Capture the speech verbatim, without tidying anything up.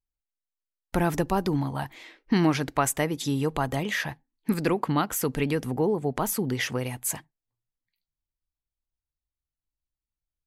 Правда, подумала, может, поставить ее подальше? Вдруг Максу придет в голову посудой швыряться.